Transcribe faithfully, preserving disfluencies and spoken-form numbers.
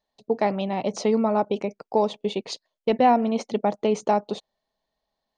tugemine, et see Jumala abiga ikka koos püsiks ja peaministripartei staatus